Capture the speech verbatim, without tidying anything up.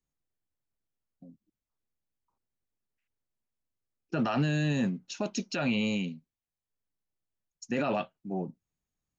일단 나는 첫 직장이 내가 막 뭐